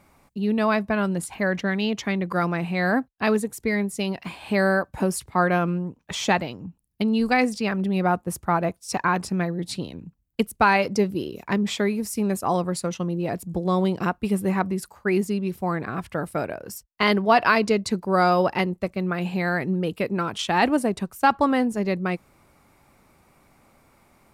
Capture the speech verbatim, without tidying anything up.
You know, I've been on this hair journey trying to grow my hair. I was experiencing hair postpartum shedding, and you guys D M'd me about this product to add to my routine. It's by Davie. I'm sure you've seen this all over social media. It's blowing up because they have these crazy before and after photos. And what I did to grow and thicken my hair and make it not shed was I took supplements. I did my